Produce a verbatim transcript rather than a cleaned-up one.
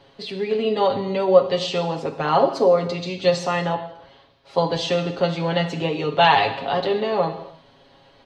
really not know what the show was about, or did you just sign up for the show because you wanted to get your bag? I don't know.